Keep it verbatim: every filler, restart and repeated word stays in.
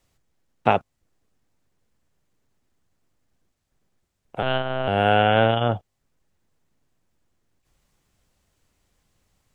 ครับอ่า